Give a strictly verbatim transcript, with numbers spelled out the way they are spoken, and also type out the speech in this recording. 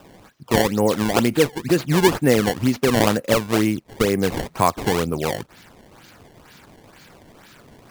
Grant Norton. I mean, just just you just name it. He's been on every famous talk show in the world.